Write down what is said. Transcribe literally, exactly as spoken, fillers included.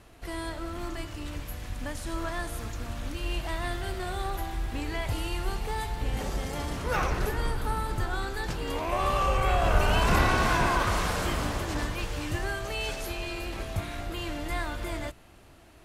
買うべき場所はそこにあるの。未来をかけて行くほどの日